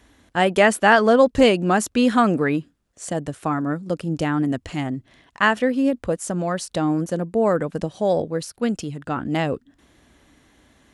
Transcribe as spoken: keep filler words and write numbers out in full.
"I guess that little pig must be hungry," said the farmer, looking down in the pen, after he had put some more stones and a board over the hole where Squinty had gotten out.